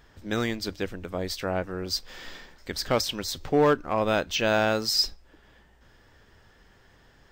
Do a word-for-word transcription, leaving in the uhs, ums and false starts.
millions of different device drivers, gives customer support, all that jazz.